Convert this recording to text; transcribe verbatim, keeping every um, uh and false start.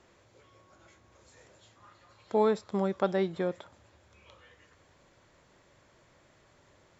поезд мой подойдет